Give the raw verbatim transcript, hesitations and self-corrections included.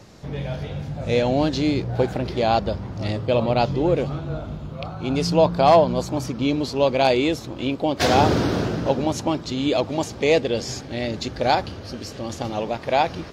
É onde foi franqueada é, pela moradora, e nesse local nós conseguimos lograr isso e encontrar algumas quantias, algumas pedras é, de crack, substância análoga a crack.